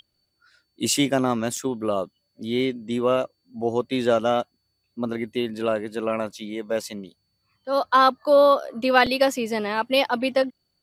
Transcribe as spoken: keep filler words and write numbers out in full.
इसी का नाम है शुभ लाभ। ये दीवा बहुत ही ज़्यादा मतलब कि तेल जला के जलाना चाहिए, वैसे नहीं। तो आपको दिवाली का सीज़न है, आपने अभी तक